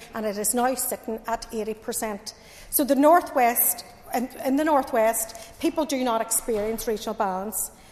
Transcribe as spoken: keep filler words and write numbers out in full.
and it is now sitting at eighty percent. So the North West, in, in the North West, people do not experience regional balance.